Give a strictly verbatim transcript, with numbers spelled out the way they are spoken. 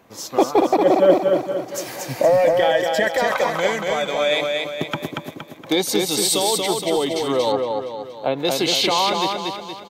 It's not. All right, guys, check out the moon, by the way. This is a Soldier Boy drill, and this is Sean.